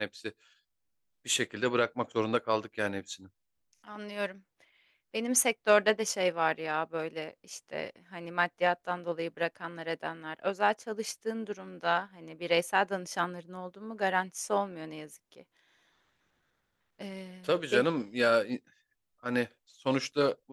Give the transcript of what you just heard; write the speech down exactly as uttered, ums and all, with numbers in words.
Hepsi bir şekilde bırakmak zorunda kaldık yani hepsini. Anlıyorum. Benim sektörde de şey var ya böyle işte hani maddiyattan dolayı bırakanlar edenler. Özel çalıştığın durumda hani bireysel danışanların olduğu mu garantisi olmuyor ne yazık ki. Ee, Tabii be- canım ya, i- hani sonuçta